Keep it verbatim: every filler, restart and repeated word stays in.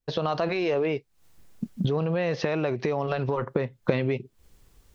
सुना था कि अभी जून में सेल लगती है ऑनलाइन पोर्ट पे कहीं भी।